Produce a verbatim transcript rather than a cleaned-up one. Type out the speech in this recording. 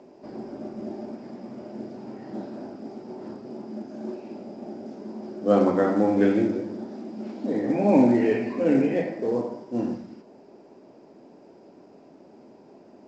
Wah, makan monggil gitu. Eh, monggil, ini itu. Hmm.